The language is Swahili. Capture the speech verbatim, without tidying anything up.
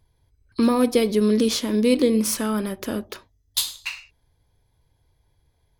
Moja jumlisha mbili ni sawa na tatu.